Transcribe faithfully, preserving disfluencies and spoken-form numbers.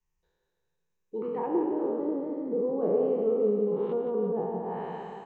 وبيتعامل بقى قدام الناس ان هو ايه راجل محترم بقى،